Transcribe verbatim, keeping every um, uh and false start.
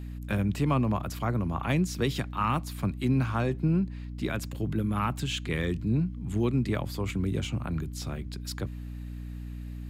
Ähm, Thema Nummer, als Frage Nummer eins. Welche Art von Inhalten, die als problematisch gelten, wurden dir auf Social Media schon angezeigt? Es gab